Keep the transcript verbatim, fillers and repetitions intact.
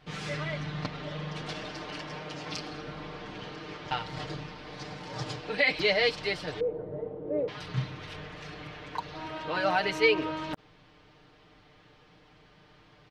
ये है स्टेशन हरी सिंह।